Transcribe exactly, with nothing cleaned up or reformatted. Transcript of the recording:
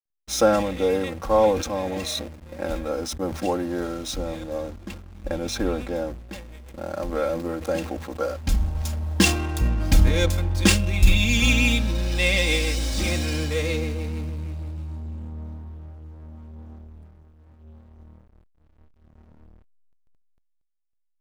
Sam and Dave and Carla Thomas, and uh, it's been forty years, and uh, and it's here again. Uh, I'm very, I'm very thankful for that. Step into the evening gently.